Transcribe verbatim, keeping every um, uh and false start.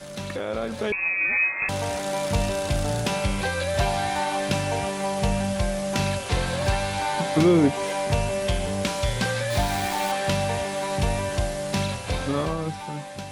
Caralho, tá aí. Putz. Nossa.